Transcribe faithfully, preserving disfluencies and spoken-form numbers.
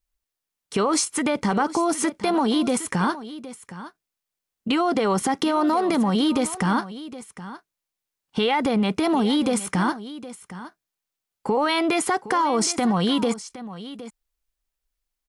教室でタバコを吸ってもいいですか？寮でお酒を飲んでもいいですか？部屋で寝てもいいですか？公園でサッカーをしてもいいですか？